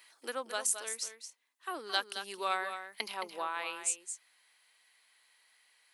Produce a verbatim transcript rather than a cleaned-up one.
Little bustlers, how lucky you are, and how wise.